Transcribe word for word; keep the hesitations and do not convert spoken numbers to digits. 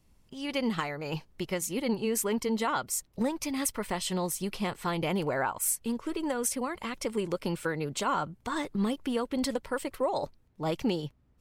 You didn't hire me because you didn't use LinkedIn Jobs. LinkedIn has professionals you can't find anywhere else, including those who aren't actively looking for a new job, but might be open to the perfect role, like me.